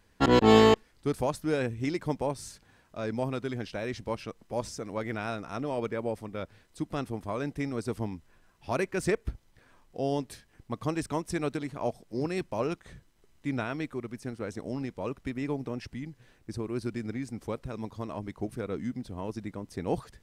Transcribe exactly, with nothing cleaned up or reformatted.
Tut fast wie ein Helikon-Bass. Äh, ich mache natürlich einen steirischen Bass, Bass, einen originalen auch noch, aber der war von der Zugband vom Valentin, also vom Harecker Sepp. Und man kann das Ganze natürlich auch ohne Balkdynamik oder beziehungsweise ohne Balkbewegung dann spielen. Das hat also den riesen Vorteil, man kann auch mit Kopfhörer üben zu Hause die ganze Nacht.